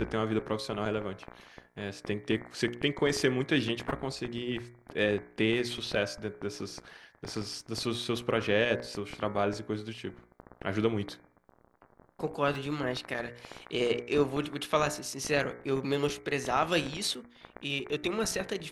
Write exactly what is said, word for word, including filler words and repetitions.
ter uma vida profissional relevante. É, você, tem que ter, você tem que conhecer muita gente para conseguir é, ter sucesso dentro dessas, dessas, desses seus projetos, seus trabalhos e coisas do tipo. Ajuda muito. Concordo demais, cara. É, eu vou, vou te falar, ser sincero, eu menosprezava isso e eu tenho uma certa